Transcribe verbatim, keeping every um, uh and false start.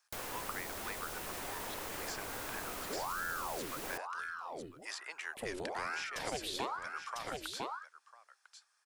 Low grade of labor that performs only simple tasks, but badly, is injured if demand shifts. Better products. Better products.